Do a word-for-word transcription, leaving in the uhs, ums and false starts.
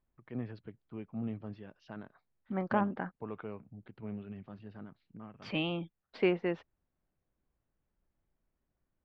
Creo que en ese aspecto tuve como una infancia sana. Me Bueno, encanta. por lo que veo, como que tuvimos una infancia sana, la verdad. Sí, sí, sí, sí.